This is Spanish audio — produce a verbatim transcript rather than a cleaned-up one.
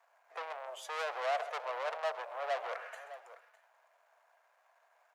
en el Museo de Arte Moderno de Nueva York.